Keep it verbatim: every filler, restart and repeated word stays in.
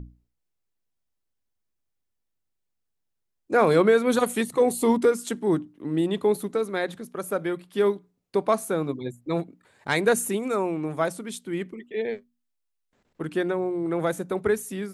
Não, eu mesmo já fiz consultas, tipo, mini consultas médicas pra saber o que que eu tô passando, mas não, ainda assim não, não vai substituir porque, porque não, não vai ser tão preciso